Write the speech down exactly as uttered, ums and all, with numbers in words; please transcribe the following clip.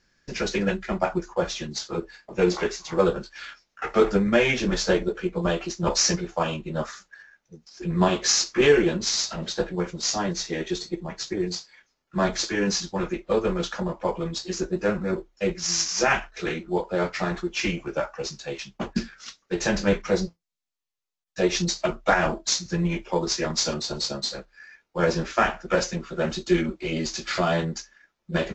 interesting, and then come back with questions for those bits that are relevant. But the major mistake that people make is not simplifying enough. In my experience, and I'm stepping away from the science here just to give my experience, my experience is one of the other most common problems is that they don't know exactly what they are trying to achieve with that presentation. They tend to make presentations about the new policy on so-and-so and so-and-so, whereas in fact the best thing for them to do is to try and make a